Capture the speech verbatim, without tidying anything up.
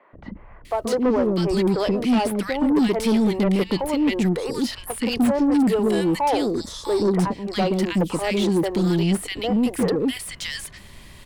But Liberal M Ps threatened by deal independence in metropolitan seats will further deal hold, leading to accusations the party is sending mixed messages.